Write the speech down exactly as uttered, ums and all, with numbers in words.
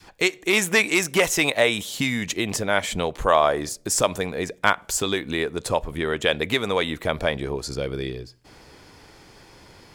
It is the is getting a huge international prize something that is absolutely at the top of your agenda, given the way you've campaigned your horses over the years?